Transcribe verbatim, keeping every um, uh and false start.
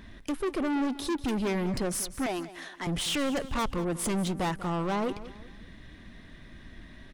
If we could only keep you here until spring, I'm sure that Papa would send you back all right.